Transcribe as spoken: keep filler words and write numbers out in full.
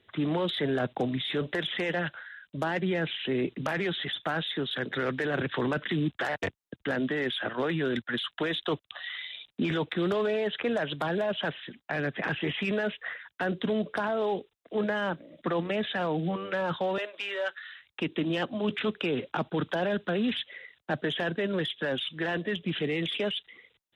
dimos en la Comisión Tercera varias eh, varios espacios alrededor de la reforma tributaria, el plan de desarrollo del presupuesto, y lo que uno ve es que las balas as- asesinas han truncado una promesa o una joven vida que tenía mucho que aportar al país. A pesar de nuestras grandes diferencias,